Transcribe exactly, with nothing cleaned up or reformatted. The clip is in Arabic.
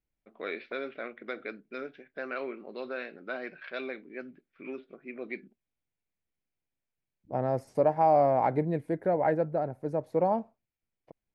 كويس، لازم تعمل كده بجد، لازم تهتم أوي بالموضوع ده، لأن ده هيدخلك بجد فلوس رهيبة جدا. انا الصراحة عاجبني الفكرة وعايز ابدأ انفذها بسرعة.